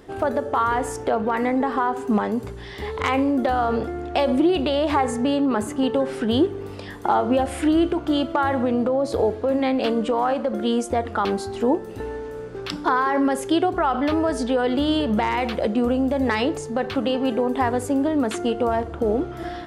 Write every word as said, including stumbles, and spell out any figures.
for the past uh, one and a half month, and um, every day has been mosquito free. Uh, we are free to keep our windows open and enjoy the breeze that comes through. Our mosquito problem was really bad during the nights, but today we don't have a single mosquito at home.